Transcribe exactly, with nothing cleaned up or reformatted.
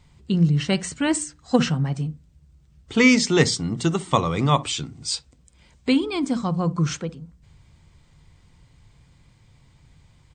انگلیش اکسپرس خوش آمدین. Please listen to the following options. به این انتخاب‌ها گوش بدین.